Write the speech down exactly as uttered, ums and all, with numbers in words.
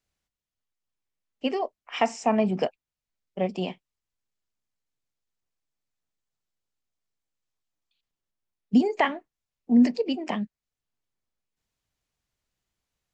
Itu khas sana juga berarti ya. Bintang, bentuknya bintang.